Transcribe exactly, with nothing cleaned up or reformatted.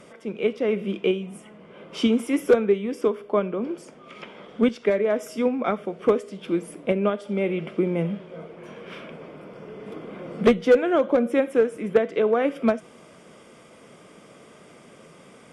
H I V AIDS, she insists on the use of condoms, which Gary assumes are for prostitutes and not married women. The general consensus is that a wife must